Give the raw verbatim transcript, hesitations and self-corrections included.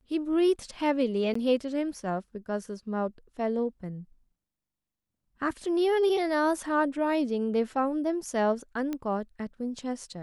He breathed heavily and hated himself because his mouth fell open. After nearly an hour's hard riding, they found themselves uncaught at Winchester.